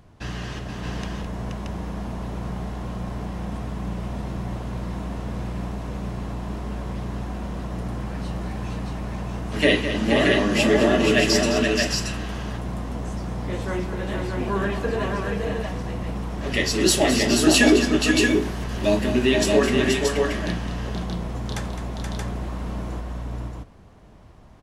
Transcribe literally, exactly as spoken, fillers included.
Okay, okay, or should we go on to the next? next? You guys ready for the next? We're ready for the next. Okay, so this one's number two. Number two. Welcome to the export.